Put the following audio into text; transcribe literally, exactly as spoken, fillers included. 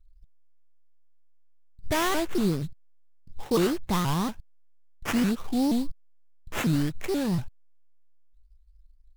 答应回答几乎即刻。